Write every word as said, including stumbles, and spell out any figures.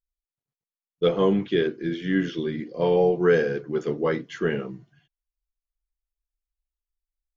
The home kit is usually all red with a white trim.